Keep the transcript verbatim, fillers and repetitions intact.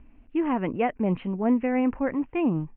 You haven't yet mentioned one very important thing.